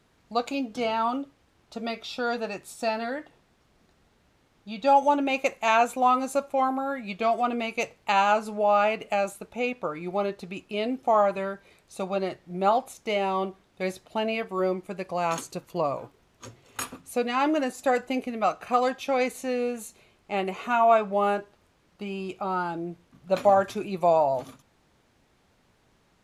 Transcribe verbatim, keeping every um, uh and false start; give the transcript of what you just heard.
looking down to make sure that it's centered. You don't want to make it as long as the former. You don't want to make it as wide as the paper. You want it to be in farther so when it melts down, there's plenty of room for the glass to flow. So now I'm going to start thinking about color choices and how I want the, um, the bar to evolve.